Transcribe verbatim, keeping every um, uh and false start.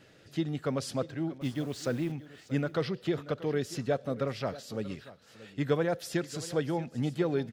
светильником осмотрю Иерусалим и накажу тех, которые сидят на дрожжах своих, и говорят в сердце своем, не делает